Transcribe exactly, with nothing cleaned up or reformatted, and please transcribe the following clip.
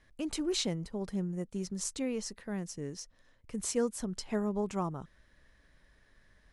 Intuition told him that these mysterious occurrences concealed some terrible drama.